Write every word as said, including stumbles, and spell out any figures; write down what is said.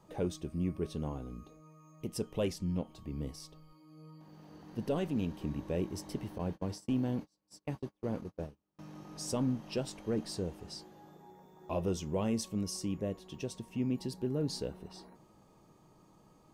coast of New Britain Island. It's a place not to be missed. The diving in Kimby Bay is typified by seamounts scattered throughout the bay. Some just break surface. Others rise from the seabed to just a few metres below surface.